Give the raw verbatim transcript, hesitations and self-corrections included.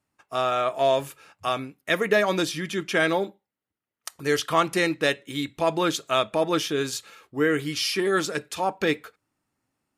uh, of um, every day on this YouTube channel. There's content that he publish, uh, publishes where he shares a topic